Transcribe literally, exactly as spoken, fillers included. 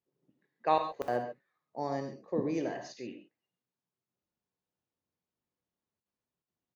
golf club on Corilla Street.